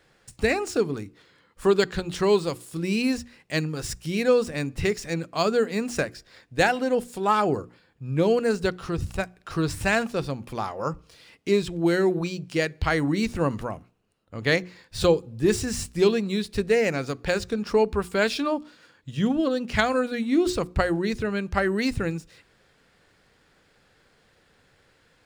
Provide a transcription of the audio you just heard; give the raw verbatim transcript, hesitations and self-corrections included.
extensively for the controls of fleas and mosquitoes and ticks and other insects. That little flower, known as the chrysanthemum flower, is where we get pyrethrum from. Okay, so this is still in use today, and as a pest control professional, you will encounter the use of pyrethrum and pyrethrins